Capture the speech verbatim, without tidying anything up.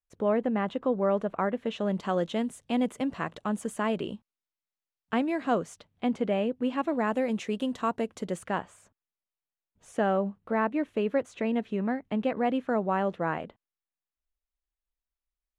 explore the magical world of artificial intelligence and its impact on society. I'm your host, and today we have a rather intriguing topic to discuss. So, grab your favorite strain of humor and get ready for a wild ride.